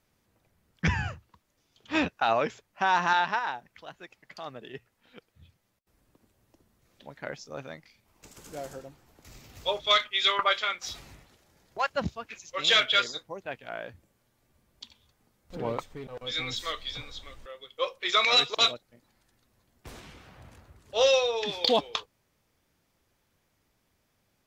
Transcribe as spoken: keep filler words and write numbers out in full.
Alex, ha ha ha! Classic comedy. One car still, I think. Yeah, I heard him. Oh fuck, he's over by tons. What the fuck is this Watch game? Out, Justin. Report that guy. What? He's in the smoke, he's in the smoke probably. Oh, he's on the left, left! Oh! What?